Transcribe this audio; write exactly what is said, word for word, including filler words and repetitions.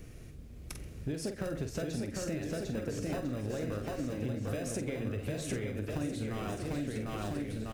This occurred to such an extent that the Department of Labor investigated the history of the claims denial.